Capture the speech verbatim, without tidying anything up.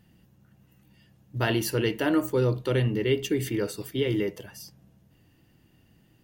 Vallisoletano fue doctor en Derecho y Filosofía y Letras.